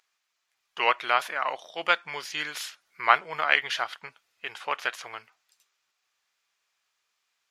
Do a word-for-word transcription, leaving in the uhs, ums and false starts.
Dort las er auch Robert Musils „Mann ohne Eigenschaften“ in Fortsetzungen.